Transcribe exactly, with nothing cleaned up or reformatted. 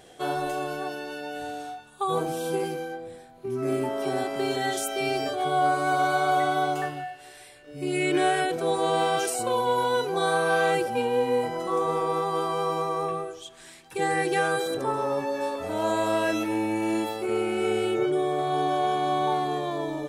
Όχι, μη και πιεστικά, είναι τόσο μαγικός και γι' αυτό αληθινό.